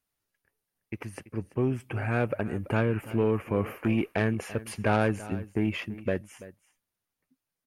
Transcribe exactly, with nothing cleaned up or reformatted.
It is proposed to have an entire floor for free and subsidized inpatient beds.